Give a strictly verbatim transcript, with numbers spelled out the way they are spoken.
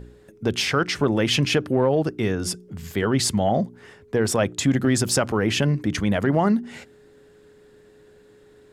The church relationship world is very small. There's like two degrees of separation between everyone.